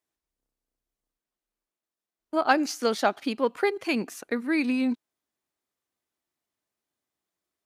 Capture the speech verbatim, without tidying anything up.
Well, I'm still shocked people print things. I really